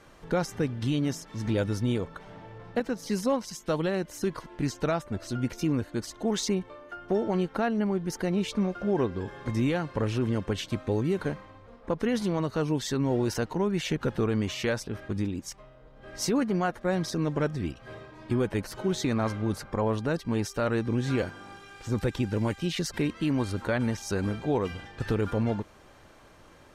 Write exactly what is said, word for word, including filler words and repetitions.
Каста Генис «Взгляд из Нью-Йорка». Этот сезон составляет цикл пристрастных субъективных экскурсий по уникальному и бесконечному городу, где я, прожив в нем почти полвека, по-прежнему нахожу все новые сокровища, которыми счастлив поделиться. Сегодня мы отправимся на Бродвей, и в этой экскурсии нас будут сопровождать мои старые друзья, знатоки драматической и музыкальной сцены города, которые помогут